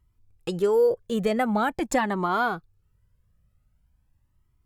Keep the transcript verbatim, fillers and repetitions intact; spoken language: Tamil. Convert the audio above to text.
ஐயோ, இதென்ன மாட்டுச் சாணமா?